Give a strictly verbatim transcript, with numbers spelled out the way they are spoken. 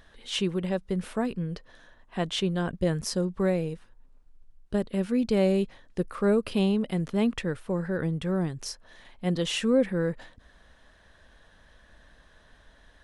She would have been frightened had she not been so brave. But every day the crow came and thanked her for her endurance, and assured her